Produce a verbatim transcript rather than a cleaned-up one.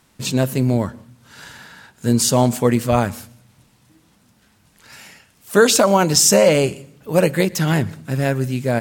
It's nothing more than Psalm forty-five. First, I wanted to say, what a great time I've had with you guys.